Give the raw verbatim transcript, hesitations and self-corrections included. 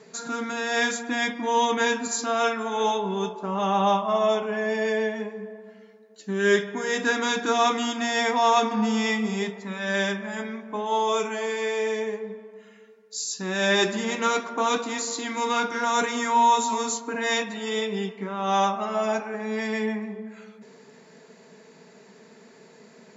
Tecum et salutare, te quidem Domine omni tempore, sed in hoc potissimum gloriosus predicare,